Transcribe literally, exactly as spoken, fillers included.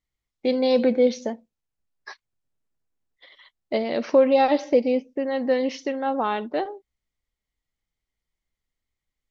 Dinleyebilirsin. E, Fourier serisine dönüştürme vardı.